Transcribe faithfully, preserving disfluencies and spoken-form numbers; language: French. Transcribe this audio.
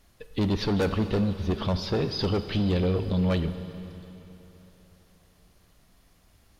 et les soldats britanniques et français se replient alors dans Noyon.